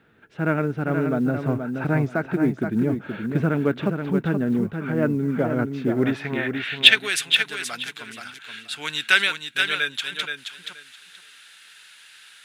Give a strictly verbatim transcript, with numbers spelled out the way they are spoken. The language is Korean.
사랑하는 사람을 만나서 사랑이 싹트고 있거든요. 그 사람과 첫 통탄 연유, 하얀 눈과 같이 우리 생애 최고의 성취를 만들 겁니다. 소원이 있다면 내년엔 청첩